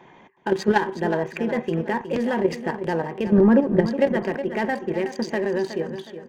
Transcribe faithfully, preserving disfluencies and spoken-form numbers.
El solar de la descrita finca és la resta de la d'aquest número després de practicades diverses segregacions.